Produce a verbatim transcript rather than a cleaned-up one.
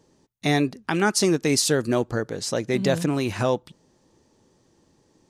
And I'm not saying that they serve no purpose. Like they mm-hmm. definitely help